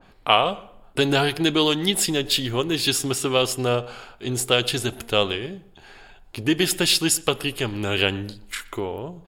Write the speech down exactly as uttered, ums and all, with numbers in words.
A ten dárek nebylo nic jiného, než že jsme se vás na Instači zeptali, kdybyste šli s Patrikem na randíčko,